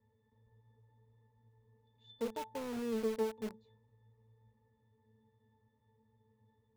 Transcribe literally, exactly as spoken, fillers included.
Что такое нейловый путь?